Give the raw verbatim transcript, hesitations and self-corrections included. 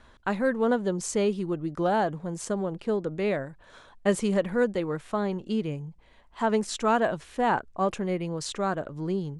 I heard one of them say he would be glad when someone killed a bear, as he had heard they were fine eating, having strata of fat alternating with strata of lean.